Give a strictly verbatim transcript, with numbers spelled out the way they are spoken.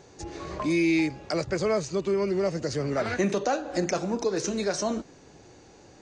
y a las personas no tuvimos ninguna afectación grave. En total, en Tlajomulco de Zúñiga son